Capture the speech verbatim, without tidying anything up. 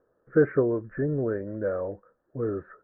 official of Jingling now was